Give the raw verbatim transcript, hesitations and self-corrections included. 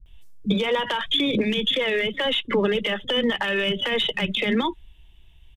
Il y a la partie métier A E S H pour les personnes A E S H actuellement.